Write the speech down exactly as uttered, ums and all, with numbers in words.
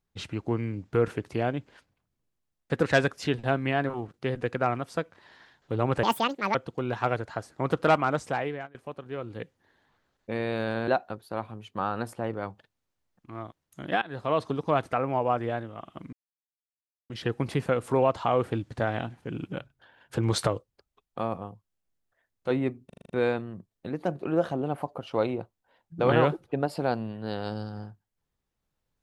مش بيكون بيرفكت يعني. فانت مش عايزك تشيل هم يعني، وتهدى كده على نفسك، ولا هم يأس يعني مع الوقت. تاخدت كل حاجه تتحسن. هو انت بتلعب مع ناس لعيبه يعني الفتره دي ولا ايه؟ أه لا بصراحة مش مع ناس لعيبة أوي. اه يعني خلاص كلكم هتتعلموا مع بعض يعني، ما- مش هيكون في ف- فروق واضحه قوي في البتاع يعني في ال- في المستوى. اه اه. طيب، أم، اللي انت بتقوله ده خلاني افكر شوية. لو انا ايوه. قلت مثلا، آه،